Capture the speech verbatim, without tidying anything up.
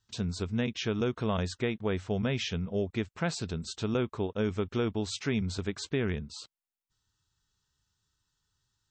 patterns of nature localize gateway formation or give precedence to local over global streams of experience.